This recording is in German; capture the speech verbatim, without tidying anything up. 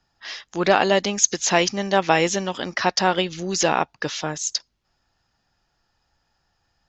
Wurde allerdings bezeichnenderweise noch in Katarivuse abgefasst.